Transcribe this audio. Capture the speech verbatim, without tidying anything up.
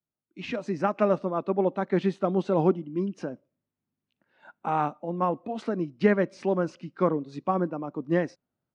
Išiel si zatelefonovať, to bolo také, že si tam musel hodiť mince. A on mal posledných deväť slovenských korún, to si pamätám ako dnes.